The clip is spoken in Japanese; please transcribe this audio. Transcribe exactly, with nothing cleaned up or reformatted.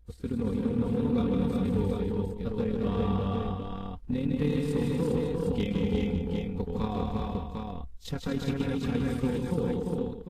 するのいろんなものがありますけど、例えば年齢層と言語とか社会的な階層と